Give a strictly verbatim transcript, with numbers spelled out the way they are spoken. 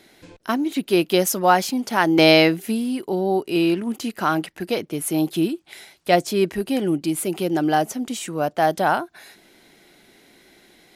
America kes Washington ne V O A lunti khang phuke de senki yachi phuke lunti senke namla chamti shuwa ta da